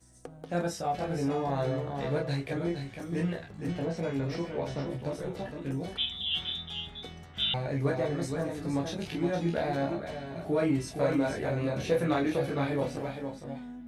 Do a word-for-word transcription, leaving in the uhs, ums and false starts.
لا بس اعتقد ان هو الواد هيكمل لان انت مثلا لو شوفوا اصلا قدام انتر الواد الواد يعني مثلا في الماتشات الكبيره بيبقى كويس، فاهم يعني شايف ان عقليته هتبقى حلوه بصراحه.